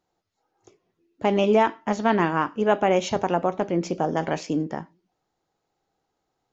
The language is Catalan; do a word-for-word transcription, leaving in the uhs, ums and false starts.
Penella es va negar i va aparèixer per la porta principal del recinte.